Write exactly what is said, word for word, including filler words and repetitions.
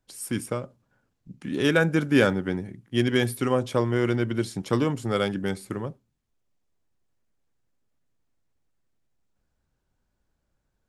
bir eğlendirdi yani beni. Yeni bir enstrüman çalmayı öğrenebilirsin. Çalıyor musun herhangi bir enstrüman?